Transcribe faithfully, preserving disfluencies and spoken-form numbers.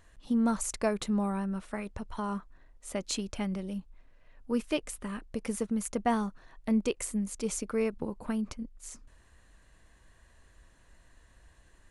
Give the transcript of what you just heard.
"He must go tomorrow, I'm afraid, Papa," said she tenderly. "We fixed that because of Mister Bell and Dixon's disagreeable acquaintance."